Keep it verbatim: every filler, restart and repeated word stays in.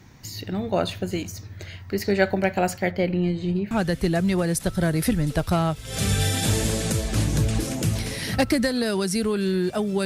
Eu não gosto de fazer isso. Por isso que eu já comprei aquelas cartelinhas de rifa. عادة الأمن والاستقرار في المنطقة. أكد الوزير الأول